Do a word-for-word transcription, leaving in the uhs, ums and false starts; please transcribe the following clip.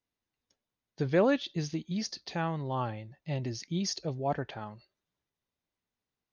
The village is the east town line and is east of Watertown.